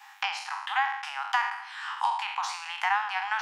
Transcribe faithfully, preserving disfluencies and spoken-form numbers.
estructura que o T A C, o que posibilitarà un diagnòstic